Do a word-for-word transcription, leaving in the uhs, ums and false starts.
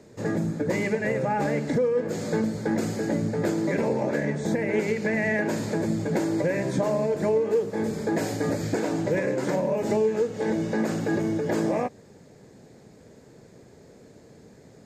Even if I could, you know what they say, man, it's all good, it's all good.